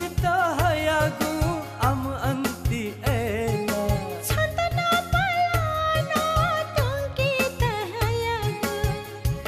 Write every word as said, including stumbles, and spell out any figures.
Tahayagu am anti ela Chantana palana tungki tahayagu